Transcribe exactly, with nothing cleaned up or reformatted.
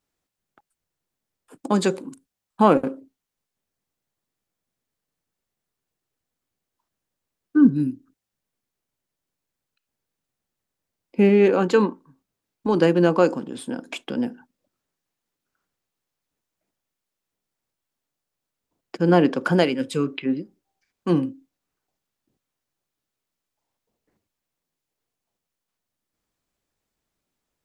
あ、じゃはい。うんうん。へえ、あ、じゃ、もうだいぶ長い感じですね、きっとね。となるとかなりの上級？うん。